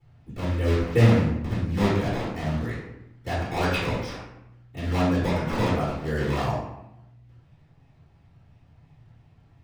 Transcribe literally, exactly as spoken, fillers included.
Don't know then you'll get angry. That's our choice, and one that will control us very well.